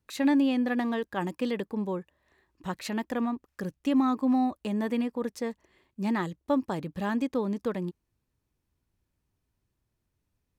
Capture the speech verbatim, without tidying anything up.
ഭക്ഷണ നിയന്ത്രണങ്ങൾ കണക്കിലെടുക്കുമ്പോൾ ഭക്ഷണക്രമം കൃത്യമാകുമോ എന്നതിനെക്കുറിച്ച് ഞാൻ അൽപ്പം പരിഭ്രാന്തി തോന്നിത്തുടങ്ങി.